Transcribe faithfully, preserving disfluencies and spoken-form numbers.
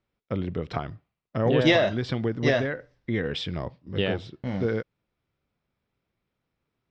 a little bit of time. I always yeah. listen with, with yeah. their ears, you know, because yeah. mm. the